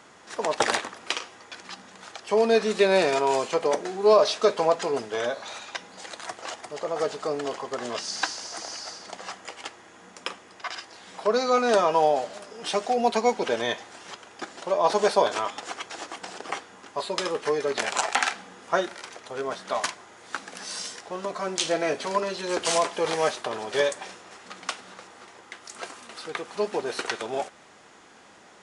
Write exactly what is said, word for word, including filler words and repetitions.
ちょっと待ってね。超ネジでね、あのちょっと裏はしっかり止まっとるんでなかなか時間がかかります。これがね、あの車高も高くてね、これ遊べそうやな。遊べるトイレじゃない。はい、取れました。こんな感じでね、超ネジで止まっておりましたので、それとプロポですけども、